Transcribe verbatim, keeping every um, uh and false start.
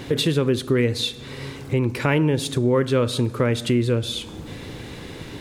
riches of his grace in kindness towards us in Christ Jesus.